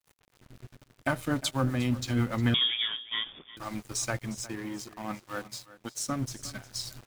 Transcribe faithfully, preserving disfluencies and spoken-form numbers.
Efforts were made to amend from the second series onwards with some success.